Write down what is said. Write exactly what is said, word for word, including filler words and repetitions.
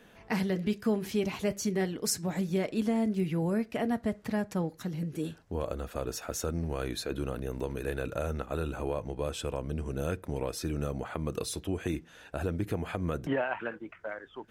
أهلا بكم في رحلتنا الأسبوعية إلى نيويورك. أنا بترا طوق الهندي وأنا فارس حسن، ويسعدنا أن ينضم إلينا الآن على الهواء مباشرة من هناك مراسلنا محمد السطوحي. أهلا بك محمد. يا أهلا بك فارس.